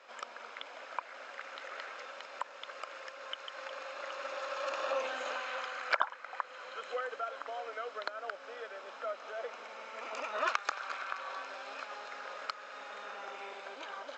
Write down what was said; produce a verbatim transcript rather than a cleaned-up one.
Just worried about it falling over and I don't see it and it starts shaking.